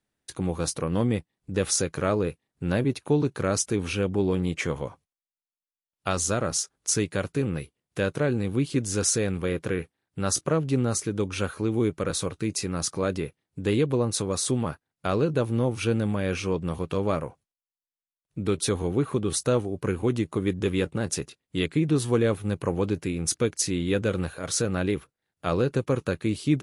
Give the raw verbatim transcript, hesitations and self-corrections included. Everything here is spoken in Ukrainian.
кому гастрономі, де все крали, навіть коли красти вже було нічого. А зараз цей картинний, театральний вихід з ес ен ве три насправді наслідок жахливої пересортиці на складі, де є балансова сума, але давно вже немає жодного товару. До цього виходу став у пригоді ковід дев'ятнадцять, який дозволяв не проводити інспекції ядерних арсеналів, але тепер такий хід